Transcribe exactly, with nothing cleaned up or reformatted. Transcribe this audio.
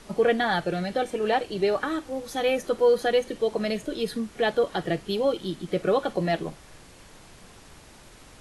no ocurre nada, pero me meto al celular y veo, ah, puedo usar esto, puedo usar esto y puedo comer esto, y es un plato atractivo y, y te provoca comerlo.